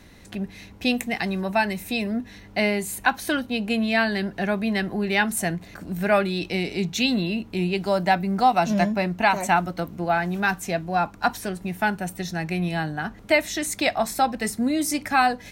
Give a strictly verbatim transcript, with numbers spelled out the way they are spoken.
Piękny, animowany film z absolutnie genialnym Robinem Williamsem w roli Ginny, jego dubbingowa, że mm, tak powiem, praca, tak. bo to była animacja, była absolutnie fantastyczna, genialna. Te wszystkie osoby, to jest musical,